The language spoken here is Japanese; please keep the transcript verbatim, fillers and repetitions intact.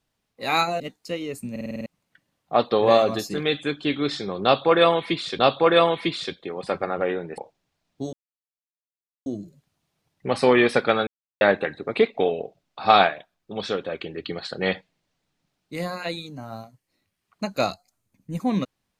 いやー、めっちゃいいですね。あとは、絶羨ましい。滅危惧種のナポレオンフィッシュ、ナポレオンフィッシュっていうお魚がいるんですよ。おお。まあそういう魚に会えたりとか、結構、はい、面白い体験できましたね。いやー、いいな。なんか、日本の